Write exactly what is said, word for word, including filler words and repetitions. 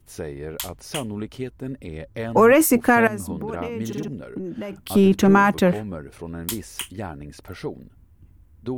Ore si karas bodejo leki tomater. Kommer från en viss gärningsperson.